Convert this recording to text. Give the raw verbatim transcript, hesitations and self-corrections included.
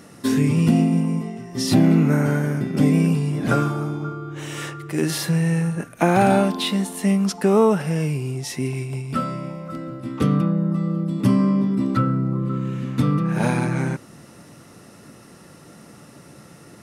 Please remind me how, 'cause without you things go hazy.